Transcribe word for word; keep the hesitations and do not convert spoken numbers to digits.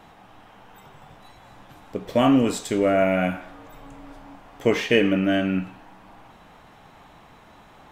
The plan was to uh, push him and then